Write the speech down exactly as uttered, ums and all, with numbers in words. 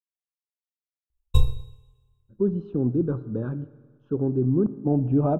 La position d'Ebersberg seront des monuments durables